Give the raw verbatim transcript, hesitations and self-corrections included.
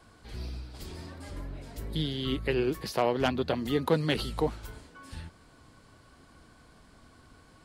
Y él estaba hablando también con México